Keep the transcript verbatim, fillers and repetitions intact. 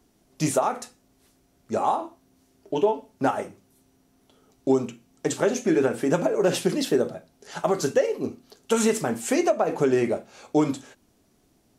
die sagt ja oder nein, und entsprechend spielt er dann Federball oder spielt nicht Federball. Aber zu denken, das ist jetzt mein Federballkollege und